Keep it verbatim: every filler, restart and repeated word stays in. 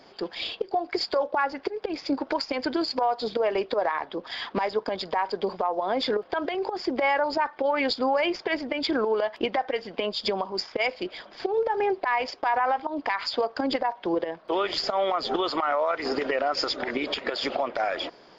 e conquistou quase trinta e cinco por cento dos votos do eleitorado. Mas o candidato Durval Ângelo também considera os apoios do ex-presidente Lula e da presidente Dilma Rousseff fundamentais para alavancar sua candidatura. Hoje são as duas maiores lideranças políticas de Contagem.